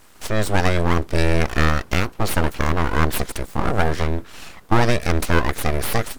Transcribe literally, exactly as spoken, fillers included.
Choose whether you want the uh, Apple Silicon or ARM sixty-four version or the Intel x eighty-six